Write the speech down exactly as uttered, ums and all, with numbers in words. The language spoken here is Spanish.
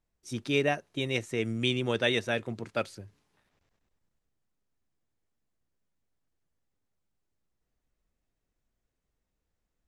siquiera tiene ese mínimo detalle de saber comportarse.